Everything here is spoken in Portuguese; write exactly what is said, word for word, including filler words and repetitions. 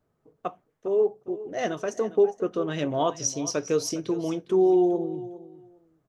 há pouco... É, não faz tão pouco que eu tô no remoto, assim, só que eu sinto muito...